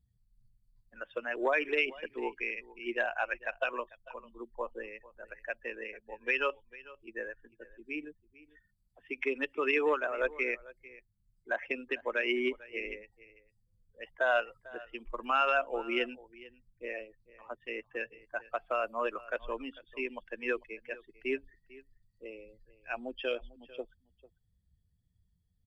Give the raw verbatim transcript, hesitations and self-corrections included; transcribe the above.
en la zona de Guayle, y se tuvo que ir a, a rescatarlos con grupos de, de rescate de bomberos y de defensa civil. Así que en esto, Diego, la verdad que la gente por ahí eh, está desinformada, o bien eh, nos hace este, estas pasadas, ¿no?, de los casos omisos. Sí, hemos tenido que, que asistir eh, a muchos muchos